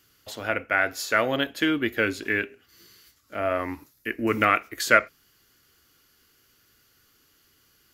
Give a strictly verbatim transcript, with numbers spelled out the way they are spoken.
Also had a bad cell in it too, because it um, it would not accept